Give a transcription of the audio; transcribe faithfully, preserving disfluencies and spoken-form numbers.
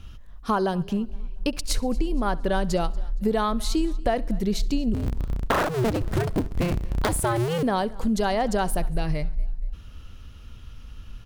ਹਾਲਾਂਕਿ, ਇੱਕ ਛੋਟੀ ਮਾਤਰਾ ਜਾਂ ਵਿਰਾਮਸ਼ੀਲ ਤਰਕ ਦ੍ਰਿਸ਼ਟੀ ਨੂੰ ਅੱਖ ਨਿਰੀਖਣ ਉੱਤੇ ਆਸਾਨੀ ਨਾਲ ਖੁੰਝਾਇਆ ਜਾ ਸਕਦਾ ਹੈ।